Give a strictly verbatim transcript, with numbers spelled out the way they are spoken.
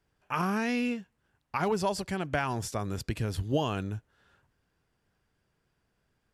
I I was also kind of balanced on this because, one,